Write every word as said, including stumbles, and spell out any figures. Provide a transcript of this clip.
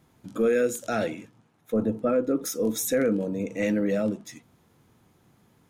Goya's eye for the paradox of ceremony and reality.